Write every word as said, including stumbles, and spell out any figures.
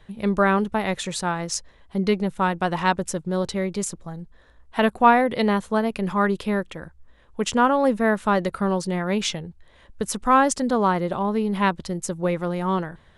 embrowned by exercise and dignified by the habits of military discipline, had acquired an athletic and hardy character, which not only verified the colonel's narration, but surprised and delighted all the inhabitants of Waverley Honour.